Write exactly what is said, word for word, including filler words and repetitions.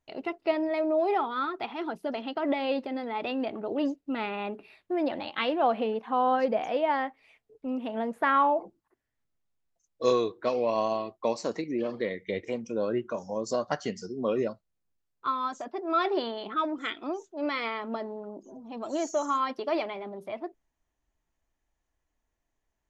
kiểu trekking leo núi đồ á, tại thấy hồi xưa bạn hay có đi cho nên là đang định rủ đi mà nhưng mà dạo này ấy rồi thì thôi để uh, hẹn lần sau. Ừ, cậu uh, có sở thích gì không? Kể kể thêm cho tớ đi, cậu có do phát triển sở thích mới gì không? Ờ, sở thích mới thì không hẳn nhưng mà mình thì vẫn như xưa thôi, chỉ có dạo này là mình sẽ thích